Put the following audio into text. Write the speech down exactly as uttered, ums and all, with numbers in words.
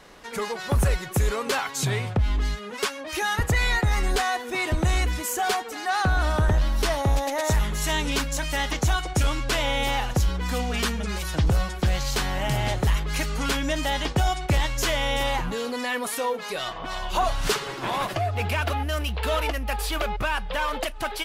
결국 본색이 드러났지. 편하지 않은 life it'll leave me so tonight. Yeah. 상상인 척 다들 척 좀 빼. 짓고 있는 미소 no pressure. 락해 풀면 다들 똑같지. 눈은 날 못 속여. 어. 내가 걷는 이 거리는 다 치료받아. 언제 터치